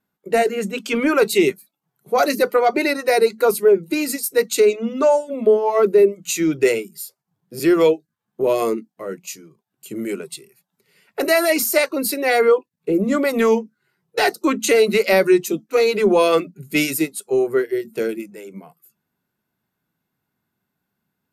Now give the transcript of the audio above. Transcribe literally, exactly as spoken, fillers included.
that is the cumulative. What is the probability that a customer visits the chain no more than two days? Zero, one, or two, cumulative. And then a second scenario, a new menu that could change the average to twenty-one visits over a thirty-day month.